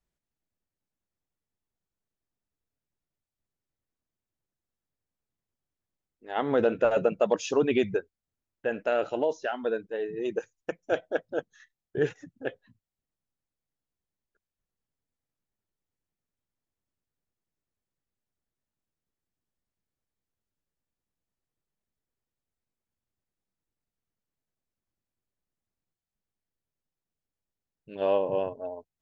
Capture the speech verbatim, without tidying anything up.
يا عم ده انت ده انت برشلوني جدا. ده انت خلاص يا عم، ده انت ايه ده؟ اه اه اه